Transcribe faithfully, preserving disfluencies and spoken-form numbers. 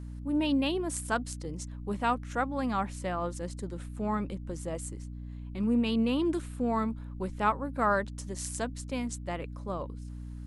We may name a substance without troubling ourselves as to the form it possesses, and we may name the form without regard to the substance that it clothes.